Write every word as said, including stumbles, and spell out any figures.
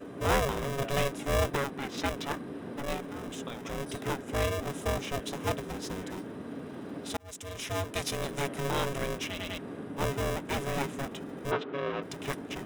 Getting at their commander-in-chief, on whom every effort must be made to capture.